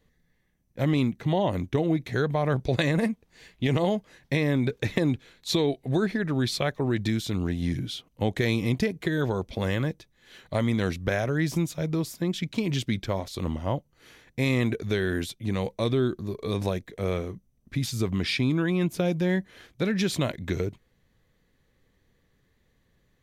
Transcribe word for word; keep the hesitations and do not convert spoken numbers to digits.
I mean, come on, don't we care about our planet? You know? And and so we're here to recycle, reduce, and reuse, okay? And take care of our planet. I mean, there's batteries inside those things. You can't just be tossing them out. And there's, you know, other, uh, like, uh, pieces of machinery inside there that are just not good.